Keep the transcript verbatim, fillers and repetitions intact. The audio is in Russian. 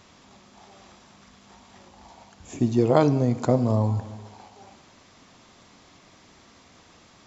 федеральные каналы